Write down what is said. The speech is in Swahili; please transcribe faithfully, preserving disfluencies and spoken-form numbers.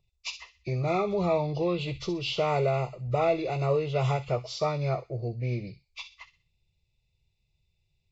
Imamu haongozi tu sala bali anaweza hata kufanya uhubiri.